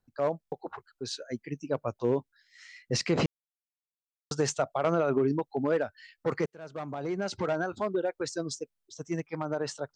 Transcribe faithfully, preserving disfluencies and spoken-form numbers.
complicado un poco porque pues hay crítica para todo, es que destaparon el algoritmo como era, porque tras bambalinas, por ahí al fondo era cuestión, usted, usted tiene que mandar extractos